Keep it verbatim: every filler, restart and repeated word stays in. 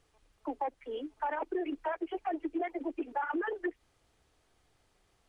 cu copii care au prioritate și asta în ce ține de copii. Dar am mers